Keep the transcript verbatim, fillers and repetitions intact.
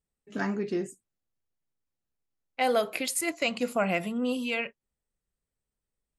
languages. Hello, Kirsty. Thank you for having me here.